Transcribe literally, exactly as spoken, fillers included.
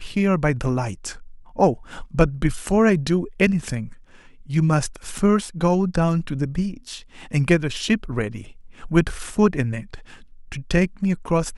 here by the light. Oh, but before I do anything, you must first go down to the beach and get a ship ready with food in it to take me across